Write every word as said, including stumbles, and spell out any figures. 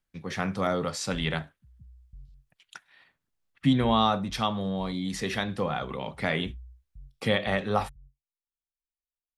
cinquecento euro a salire, fino a, diciamo, i seicento euro, ok? Che è la